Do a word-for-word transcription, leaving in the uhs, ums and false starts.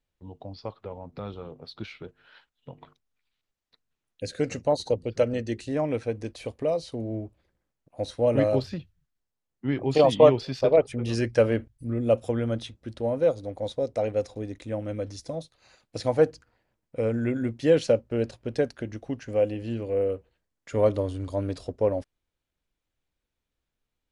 Je me consacre davantage à, à ce que je fais. Donc, Est-ce que c'est tu un penses peu que ça comme peut ça. t'amener des clients, le fait d'être sur place, ou en soi, Oui, là... aussi. Oui, Après, en aussi. Il y a soi, aussi ça cet va, tu me aspect-là. disais que tu avais la problématique plutôt inverse, donc en soi, tu arrives à trouver des clients même à distance. Parce qu'en fait, euh, le, le piège, ça peut être peut-être que du coup, tu vas aller vivre, euh, tu vois, dans une grande métropole en